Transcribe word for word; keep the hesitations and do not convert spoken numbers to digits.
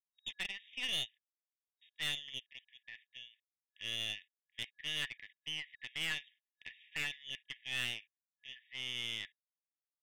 diferenciando se é uma questão é, mecânica, física mesmo, é célula que vai fazer